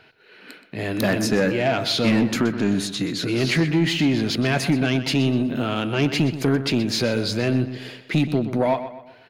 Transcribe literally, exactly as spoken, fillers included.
And that's and, it. Yeah. So introduce Jesus. Introduce Jesus. Matthew nineteen, uh, nineteen thirteen says, then people brought